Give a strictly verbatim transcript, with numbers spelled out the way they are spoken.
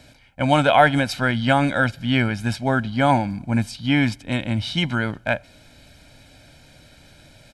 And one of the arguments for a young earth view is this word yom, when it's used in, in Hebrew, uh,